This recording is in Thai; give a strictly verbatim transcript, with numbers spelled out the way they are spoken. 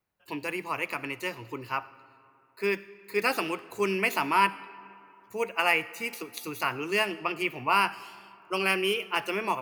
ผมจะ report ให้กับ manager ของคุณครับ คือ คือถ้าสมมุติคุณไม่สามารถพูดอะไรที่สุ สื่อสารรู้เรื่อง บางทีผมว่าโรงแรมนี้อาจจะไม่เหมาะ